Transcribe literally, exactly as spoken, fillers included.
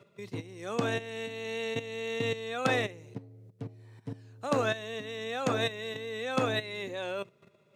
Away, away, away, away, away.